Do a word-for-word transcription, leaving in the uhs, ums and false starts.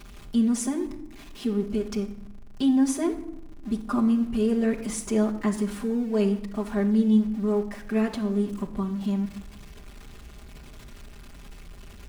"Innocent?" he repeated. "Innocent?" becoming paler still as the full weight of her meaning broke gradually upon him.